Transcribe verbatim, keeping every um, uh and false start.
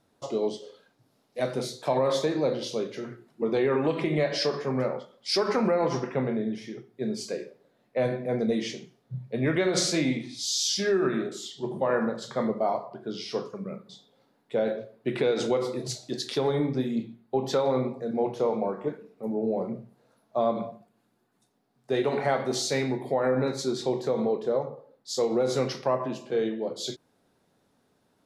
bills at the Colorado State Legislature where they are looking at short-term rentals. Short-term rentals are becoming an issue in the state and, and the nation. And you're going to see serious requirements come about because of short-term rentals, okay? Because what's, it's, it's killing the hotel and, and motel market, number one. Um, they don't have the same requirements as hotel motel. So residential properties pay, what, six